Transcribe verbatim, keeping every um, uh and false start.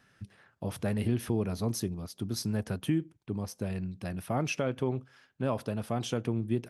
auf deine Hilfe oder sonst irgendwas. Du bist ein netter Typ, du machst dein, deine Veranstaltung, ne? Auf deiner Veranstaltung wird